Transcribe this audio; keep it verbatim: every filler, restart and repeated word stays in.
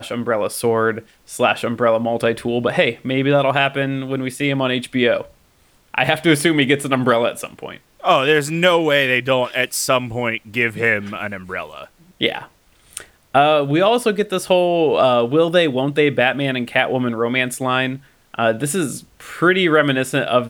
umbrella sword slash umbrella multi-tool. But hey, maybe that'll happen when we see him on H B O. I have to assume he gets an umbrella at some point. Oh, there's no way they don't at some point give him an umbrella. Yeah. Uh, we also get this whole uh, will they, won't they Batman and Catwoman romance line. Uh, this is pretty reminiscent of